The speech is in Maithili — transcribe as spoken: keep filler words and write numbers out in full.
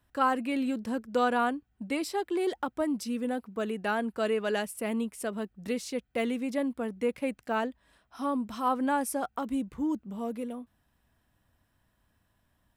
कारगिल युद्धक दौरान देशक लेल अपन जीवनक बलिदान करयवला सैनिकसभक दृश्य टेलीविजन पर देखैत काल हम भावनासँ अभिभूत भऽ गेलहुँ।